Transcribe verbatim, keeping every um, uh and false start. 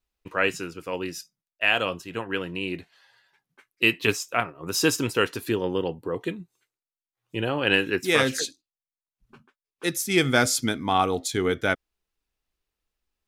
prices with all these add-ons you don't really need. It just, I don't know, the system starts to feel a little broken, you know, and it, it's yeah, it's, it's the investment model to it that